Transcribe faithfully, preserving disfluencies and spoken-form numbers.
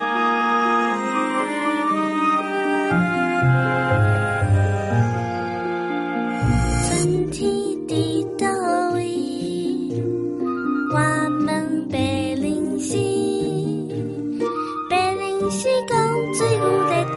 春天的倒影，我们被淋湿，被淋湿到最後的